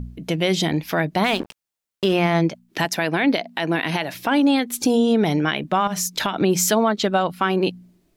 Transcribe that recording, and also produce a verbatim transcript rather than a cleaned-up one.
division for a bank. And that's where I learned it. I learned I had a finance team, and my boss taught me so much about finding